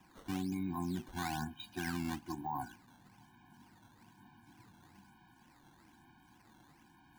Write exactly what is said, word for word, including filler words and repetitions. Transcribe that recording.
cleaning on the plant, staring at the water.